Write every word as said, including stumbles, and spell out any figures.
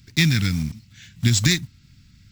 inneren. Dus dit